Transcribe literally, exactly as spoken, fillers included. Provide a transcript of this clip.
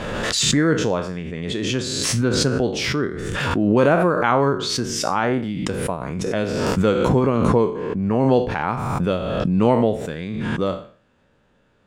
spiritualize anything. It's just the simple truth. Whatever our society defines as the quote-unquote normal path, the normal thing, the